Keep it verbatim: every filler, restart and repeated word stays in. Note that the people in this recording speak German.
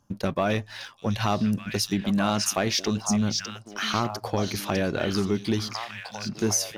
dabei und haben das Webinar zwei Stunden Hardcore gefeiert. Also wirklich, das